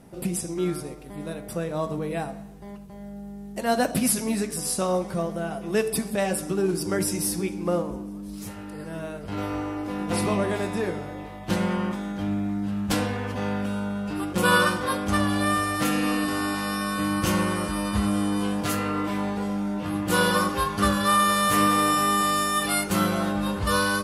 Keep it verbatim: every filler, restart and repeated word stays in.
piece of music if you let it play all the way out. And now that piece of music is a song called uh, Live Too Fast Blues, Mercy Sweet Moan. And uh, that's what we're gonna do.